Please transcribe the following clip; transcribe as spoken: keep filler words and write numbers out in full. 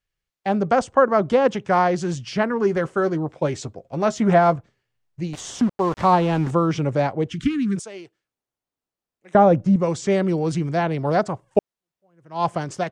And the best part about gadget guys is generally they're fairly replaceable, unless you have the super high-end version of that, which you can't even say a guy like Deebo Samuel is even that anymore. That's a full point of an offense that